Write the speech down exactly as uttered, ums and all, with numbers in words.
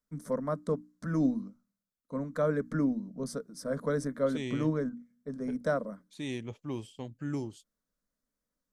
en formato plug, con un cable plug. ¿Vos sabés cuál es el cable Sí, plug? El, el de guitarra. sí, los plus, son plus.